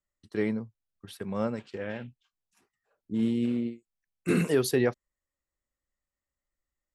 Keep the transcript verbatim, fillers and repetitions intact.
de treino por semana, que é, e eu seria